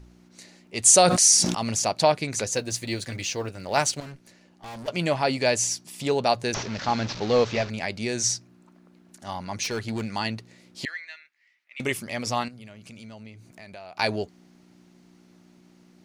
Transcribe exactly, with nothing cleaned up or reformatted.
It sucks. I'm going to stop talking because I said this video is going to be shorter than the last one. Um, let me know how you guys feel about this in the comments below if you have any ideas. Um, I'm sure he wouldn't mind hearing them. Anybody from Amazon, you know, you can email me and uh, I will